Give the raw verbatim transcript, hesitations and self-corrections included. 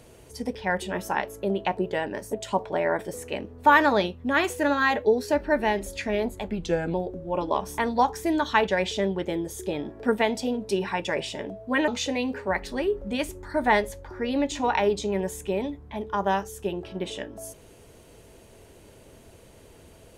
to the keratinocytes in the epidermis, the top layer of the skin. Finally, niacinamide also prevents transepidermal water loss and locks in the hydration within the skin, preventing dehydration. When functioning correctly, this prevents premature aging in the skin and other skin conditions.